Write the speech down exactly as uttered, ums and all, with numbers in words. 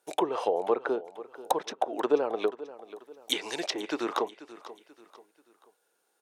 നമുക്കുള്ള ഹോംവർക്ക് കുറച്ച് കൂടുതലാണല്ലോ. എങ്ങനെ ചെയ്തു തീർക്കും?